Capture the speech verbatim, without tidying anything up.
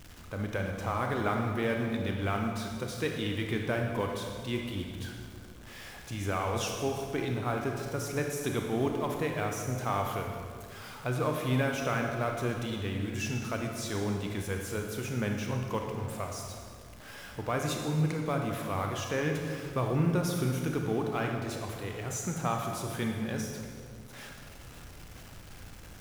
damit deine Tage lang werden in dem Land, das der Ewige, dein Gott, dir gibt. Dieser Ausspruch beinhaltet das letzte Gebot auf der ersten Tafel, also auf jener Steinplatte, die in der jüdischen Tradition die Gesetze zwischen Mensch und Gott umfasst. Wobei sich unmittelbar die Frage stellt, warum das fünfte Gebot eigentlich auf der ersten Tafel zu finden ist.